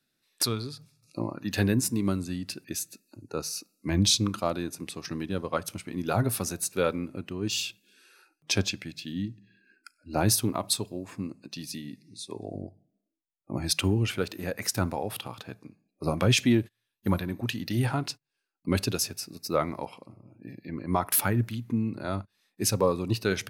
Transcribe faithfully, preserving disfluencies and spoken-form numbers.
So ist es. Die Tendenzen, die man sieht, ist, dass Menschen gerade jetzt im Social-Media-Bereich zum Beispiel in die Lage versetzt werden, durch ChatGPT Leistungen abzurufen, die sie so aber historisch vielleicht eher extern beauftragt hätten. Also ein Beispiel, jemand, der eine gute Idee hat, möchte das jetzt sozusagen auch im, im Markt feil bieten, ja, ist aber so nicht der,